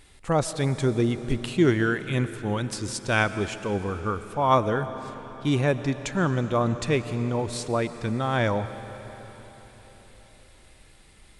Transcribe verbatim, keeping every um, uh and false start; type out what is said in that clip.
Trusting to the peculiar influence established over her father, he had determined on taking no slight denial.